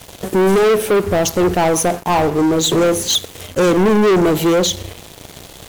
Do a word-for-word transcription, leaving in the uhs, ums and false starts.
não foi posta em causa algumas vezes, nenhuma vez,